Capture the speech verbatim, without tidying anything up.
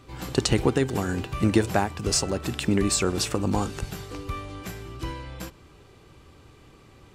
to take what they've learned and give back to the selected community service for the month.